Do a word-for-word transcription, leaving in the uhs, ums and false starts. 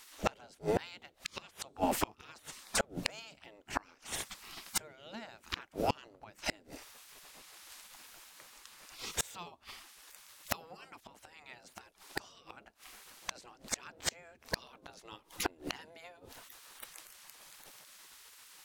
that has made it possible for us to be in Christ, to live at one with Him. So, the wonderful thing is that God does not judge you, God does not condemn you.